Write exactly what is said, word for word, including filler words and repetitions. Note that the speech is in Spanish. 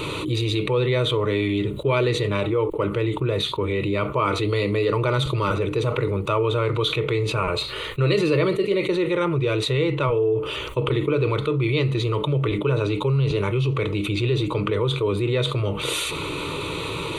Y si sí podría sobrevivir, ¿cuál escenario o cuál película escogería, parce? Me, me dieron ganas como de hacerte esa pregunta a vos, a ver vos qué pensás. No necesariamente tiene que ser Guerra Mundial Z o, o películas de muertos vivientes, sino como películas así con escenarios súper difíciles y complejos que vos dirías como...